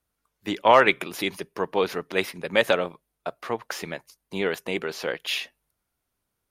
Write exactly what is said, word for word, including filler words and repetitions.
The article seems to propose replacing the method of approximate nearest neighbor search.